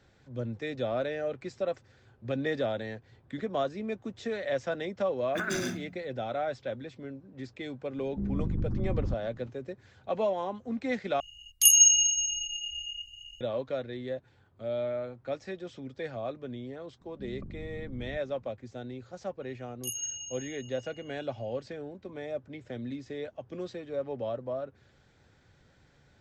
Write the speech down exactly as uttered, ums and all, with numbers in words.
बनते जा रहे हैं और किस तरफ बनने जा रहे हैं, क्योंकि माजी में कुछ ऐसा नहीं था हुआ कि एक इदारा एस्टेब्लिशमेंट जिसके ऊपर लोग फूलों की पत्तियां बरसाया करते थे, अब आवाम उनके खिलाफ राव कर रही है। आ, कल से जो सूरत हाल बनी है उसको देख के मैं एज आ पाकिस्तानी खासा परेशान हूँ। और ये जैसा कि मैं लाहौर से हूँ तो मैं अपनी फैमिली से, अपनों से जो है वो बार बार